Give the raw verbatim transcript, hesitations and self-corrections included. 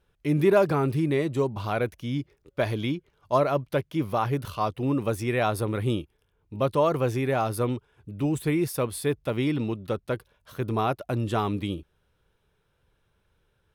اندرا گاندھی نے جو بھارت کی پہلی اور اب تک کی واحد خاتون وزیر اعظم رہیں بطور وزیر اعظم دوسری سب سے طویل مدت تک خدمات انجام دیں ۔